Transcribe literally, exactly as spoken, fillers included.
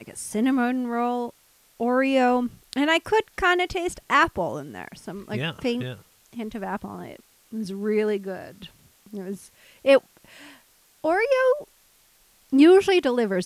like a cinnamon roll Oreo. And I could kind of taste apple in there. Some like yeah, faint yeah. hint of apple. It was really good. It was, it, Oreo usually delivers.